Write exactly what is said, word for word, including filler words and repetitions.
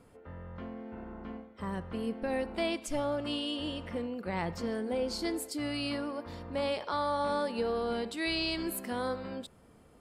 Happy birthday, Tony, congratulations to you. May all your dreams come true.